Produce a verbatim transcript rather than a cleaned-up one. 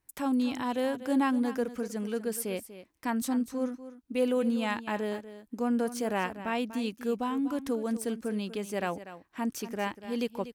थावनि आरो गोनां नोगोरफोरजों लोगोसे कान्चनपुर, बेल'निया आरो गन्डचेरा बायदि गोबां गोथौ ओनसोलफोरनि गेजेराव हान्थिग्रा हेलिकप्टार